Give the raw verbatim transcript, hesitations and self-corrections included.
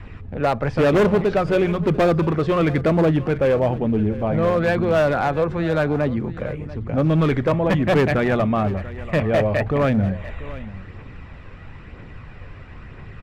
La si Adolfo te cancela y no te paga tu prestación, le quitamos la jipeta ahí abajo cuando vaya. No, de algo, a Adolfo yo le hago una yuca ahí en su casa. No, no, no, le quitamos la jipeta ahí a la mala, ahí abajo. ¿Qué vaina es?